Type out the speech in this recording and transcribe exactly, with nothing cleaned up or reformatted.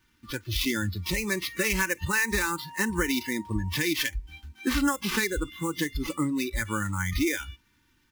At Bashir Entertainment, they had it planned out and ready for implementation. This is not to say that the project was only ever an idea.